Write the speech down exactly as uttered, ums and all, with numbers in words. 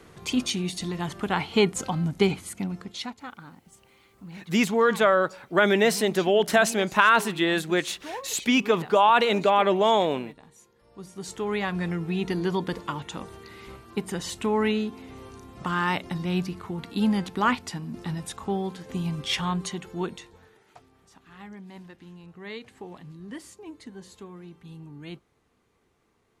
The teacher used to let us put our heads on the desk and we could shut our eyes. These words are reminiscent of Old Testament passages which speak of God and God alone. Was the story I'm going to read a little bit out of. It's a story by a lady called Enid Blyton, and it's called The Enchanted Wood. So I remember being in grade four and listening to the story being read.